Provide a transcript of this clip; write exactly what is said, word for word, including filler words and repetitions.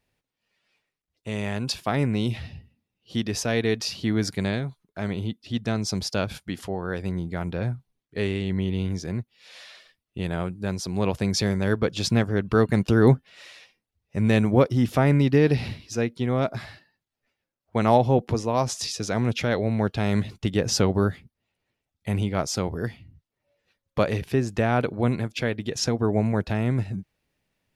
And finally, he decided he was going to, I mean, he, he'd done some stuff before. I think he'd gone to A A meetings and, you know, done some little things here and there, but just never had broken through. And then what he finally did, he's like, you know what? When all hope was lost, he says, I'm going to try it one more time to get sober. And he got sober. But if his dad wouldn't have tried to get sober one more time,